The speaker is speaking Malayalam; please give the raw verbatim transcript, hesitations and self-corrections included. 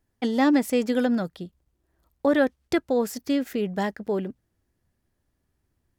എല്ലാ മെസേജുകളും നോക്കി, ഒരൊറ്റ പോസിറ്റീവ് ഫീഡ്ബാക്ക് പോലും.